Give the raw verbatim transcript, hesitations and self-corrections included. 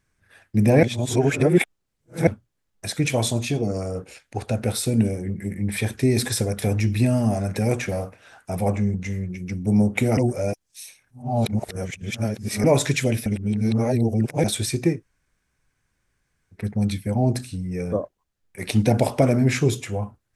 Mais derrière, dans ce rejet, est-ce que tu vas ressentir euh, pour ta personne euh, une, une- une fierté? Est-ce que ça va te faire du bien à l'intérieur? Tu vas avoir du, du, du, du baume au cœur. Euh, alors, est-ce que tu vas le faire le, le, le- la société complètement différente qui, euh, Bah, qui ne t'apporte pas la même chose, tu vois?